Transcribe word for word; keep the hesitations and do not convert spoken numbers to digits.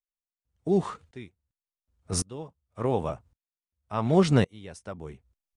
Ух ты! Здорово! А можно и я с тобой?